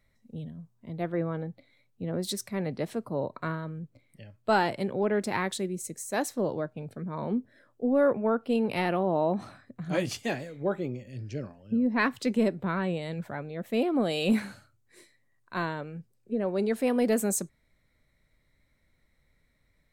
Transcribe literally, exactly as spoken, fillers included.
you know, and everyone, you know, it was just kind of difficult. Um, yeah. But in order to actually be successful at working from home or working at all, um, uh, yeah, working in general, yeah. you have to get buy-in from your family. um, you know, when your family doesn't support